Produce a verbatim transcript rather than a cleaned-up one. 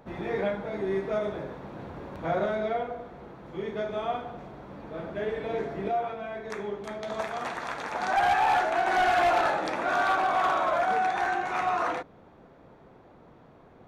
तीन घंटे के भीतर में खैरागढ़ सुई खदान गंडई जिला बनाया के घोषणा कराना।